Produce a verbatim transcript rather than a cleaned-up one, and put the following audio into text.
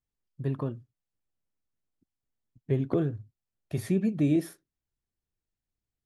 बिल्कुल। बिल्कुल। किसी भी देश